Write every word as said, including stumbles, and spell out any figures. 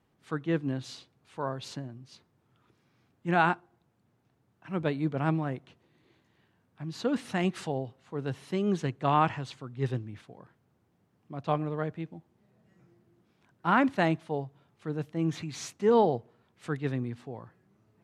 forgiveness for our sins. You know, I, I don't know about you, but I'm like, I'm so thankful for the things that God has forgiven me for. Am I talking to the right people? I'm thankful for the things He's still forgiving me for.